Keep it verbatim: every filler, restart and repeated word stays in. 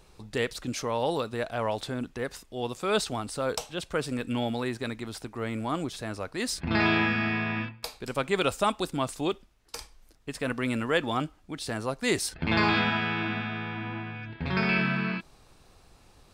depth control, or the, our alternate depth, or the first one. So just pressing it normally is going to give us the green one, which sounds like this. But if I give it a thump with my foot, it's going to bring in the red one, which sounds like this.